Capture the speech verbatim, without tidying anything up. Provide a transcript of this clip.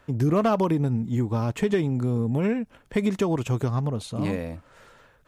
늘어나 버리는 이유가 최저임금을 획일적으로 적용함으로써 예.